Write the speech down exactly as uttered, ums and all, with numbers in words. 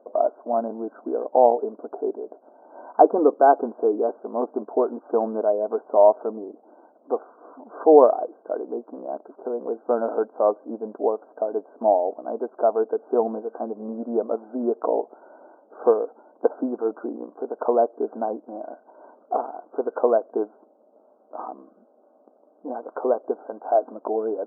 of us, one in which we are all implicated. I can look back and say, yes, the most important film that I ever saw for me before I started making Act of Killing was Werner Herzog's Even Dwarfs Started Small, when I discovered that film is a kind of medium, a vehicle for the fever dream, for the collective nightmare, uh, for the collective, um, yeah, the collective phantasmagoria.